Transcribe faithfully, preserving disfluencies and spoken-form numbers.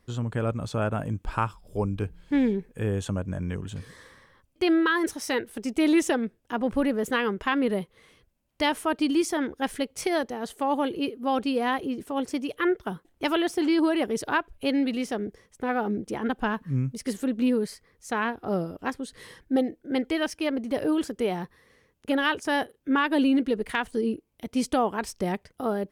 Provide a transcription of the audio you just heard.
som man kalder den, og så er der en parrunde, hmm. øh, som er den anden øvelse. Det er meget interessant, fordi det er ligesom, apropos det, vi snakker om parmiddag, der får de ligesom reflekteret deres forhold, i, hvor de er i forhold til de andre. Jeg får lyst til lige hurtigt at ridse op, inden vi ligesom snakker om de andre par. Mm. Vi skal selvfølgelig blive hos Sara og Rasmus. Men, men det, der sker med de der øvelser, det er, generelt så Mark og Line bliver bekræftet i, at de står ret stærkt, og at